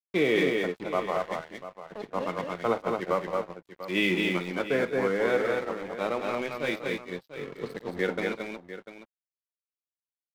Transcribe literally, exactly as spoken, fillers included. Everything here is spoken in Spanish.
que salchipapa, salchipapa, nos falta la salchipapa. Sí, imagínate poder montar a una mesa y que se convierta en una